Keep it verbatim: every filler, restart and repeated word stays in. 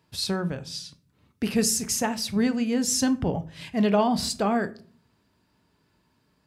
service, because success really is simple, and it all starts